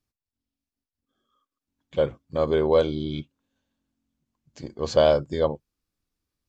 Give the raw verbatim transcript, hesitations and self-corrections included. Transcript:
Claro, no, pero igual, ti- o sea, digamos.